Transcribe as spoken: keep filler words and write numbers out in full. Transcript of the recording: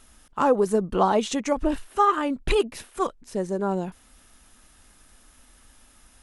I was obliged to drop a fine pig's foot, says another.